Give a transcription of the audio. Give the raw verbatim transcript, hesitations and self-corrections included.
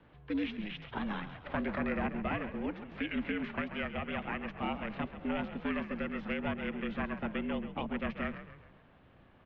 Bin ich nicht. Ah nein, ich fand die Kandidaten beide gut. Im Film sprechen die ja, glaube ich, auf eine Sprache. Ich habe nur das Gefühl, dass der Dennis Rebert eben durch seine Verbindung auch mit der Stärke